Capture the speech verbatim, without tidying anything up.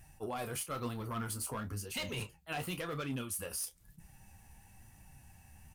why they're struggling with runners in scoring position. Hit me. And I think everybody knows this.